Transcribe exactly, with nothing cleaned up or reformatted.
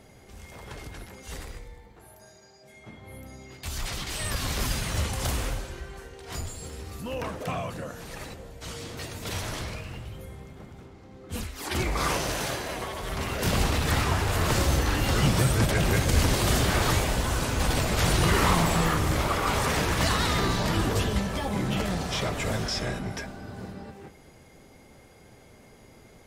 More powder! Shall transcend.